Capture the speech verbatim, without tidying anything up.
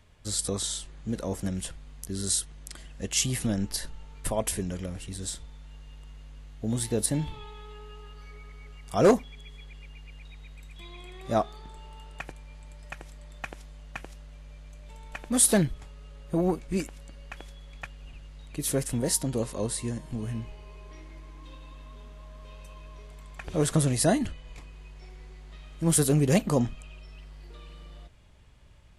Das ist das mit aufnimmt. Dieses Achievement Pfadfinder, glaube ich, hieß es. Wo muss ich da jetzt hin? Hallo? Ja. Was denn? Wo, wie? Geht's vielleicht vom Westerndorf aus hier irgendwo hin? Aber das kann doch nicht sein. Ich muss jetzt irgendwie da hinkommen.